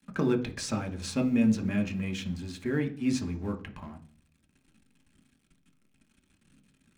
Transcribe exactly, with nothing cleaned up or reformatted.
apocalyptic side of some men's imaginations is very easily worked upon.